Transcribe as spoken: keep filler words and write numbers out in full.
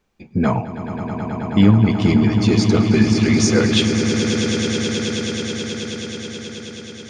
No, no, no, no, no, no. He only came with the gist of his research.